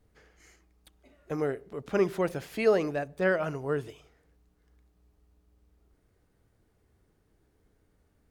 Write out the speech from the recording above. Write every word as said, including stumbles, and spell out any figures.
And we're, we're putting forth a feeling that they're unworthy.